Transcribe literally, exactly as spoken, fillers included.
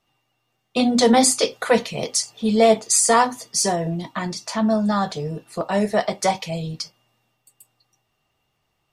In domestic cricket he led South Zone and Tamil Nadu for over a decade.